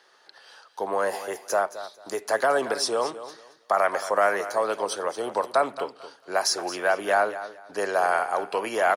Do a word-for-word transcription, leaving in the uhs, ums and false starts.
como es esta destacada inversión para mejorar el estado de conservación y, por tanto, la seguridad vial de la autovía